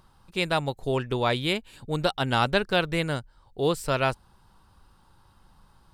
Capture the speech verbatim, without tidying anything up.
लोकें दा मखौल डुआइयै उं'दा अनादर करदे न, ओह् सरासर